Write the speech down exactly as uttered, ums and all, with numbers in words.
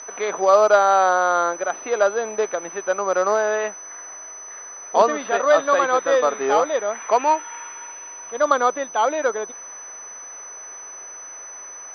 Que jugadora Graciela Allende, camiseta número nueve. once Villarruel no manotea el, el tablero. ¿Cómo? Que no manotea el tablero, que lo